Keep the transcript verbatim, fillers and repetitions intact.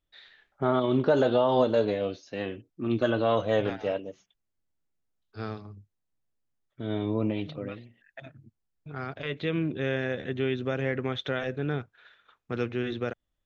हाँ, उनका लगाव अलग है उससे। उनका लगाव है हाँ विद्यालय से। हाँ। हाँ, वो नहीं छोड़ेंगे। हाँ एच एम जो इस बार हेड मास्टर आए थे ना, मतलब जो इस बार